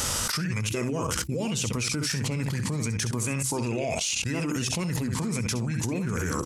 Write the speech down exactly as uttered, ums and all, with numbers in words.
treatments that work. One is a prescription clinically proven to prevent further loss. The other is clinically proven to regrow your hair.